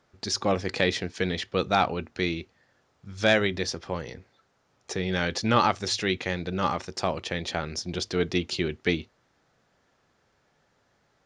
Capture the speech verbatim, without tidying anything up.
disqualification finish, but that would be very disappointing. To, you know, to not have the streak end and not have the title change hands and just do a D Q would be